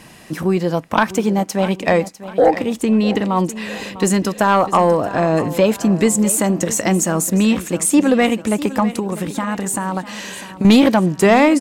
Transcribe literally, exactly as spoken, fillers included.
groeide dat prachtige netwerk uit, ook richting Nederland. Dus in totaal al uh, vijftien business centers en zelfs meer, flexibele werkplekken, kantoren, vergaderzalen. Meer dan duizend